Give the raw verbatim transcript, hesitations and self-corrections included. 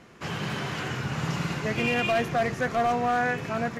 लेकिन ये बाईस तारीख से खड़ा हुआ है खाने